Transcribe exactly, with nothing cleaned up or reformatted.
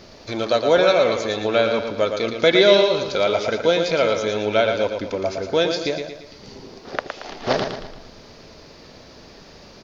Si no te acuerdas, la velocidad angular es dos pi partido el periodo, te da la frecuencia, la velocidad angular es dos pi por la frecuencia.